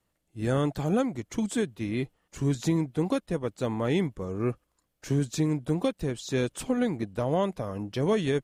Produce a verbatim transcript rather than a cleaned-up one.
Yang Thalam ki Chukze di Chuzing Dunga Tepa Tsa Mayin Par Chuzing Dunga Tepse Choling ki Dawan Tang Jawa Yep